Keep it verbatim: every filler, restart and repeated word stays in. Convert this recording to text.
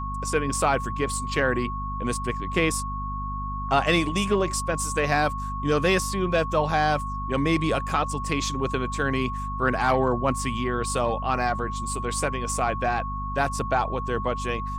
setting aside for gifts and charity in this particular case. Uh, any legal expenses they have, you know, they assume that they'll have, you know, maybe a consultation with an attorney for an hour once a year or so on average. And so they're setting aside that. That's about what they're budgeting.